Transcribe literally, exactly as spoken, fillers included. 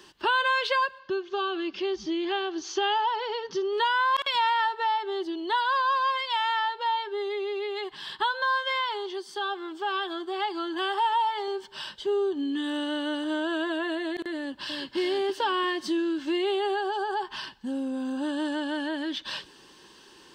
Punish up before we kiss the other side. Tonight, yeah, baby, tonight, yeah, baby. I'm on the edge of something final, they go live. Tonight, it's hard to feel the rush.